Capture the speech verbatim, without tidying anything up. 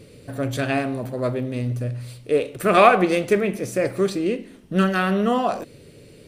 accorgeremmo probabilmente. E, però evidentemente se è così non hanno